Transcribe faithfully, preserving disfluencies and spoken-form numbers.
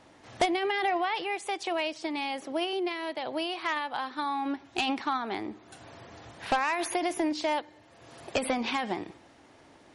That no matter what your situation is, we know that we have a home in common. For our citizenship is in heaven.